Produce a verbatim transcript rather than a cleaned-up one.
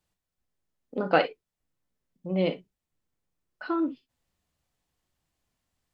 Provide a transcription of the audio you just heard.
なんか、ね、かん、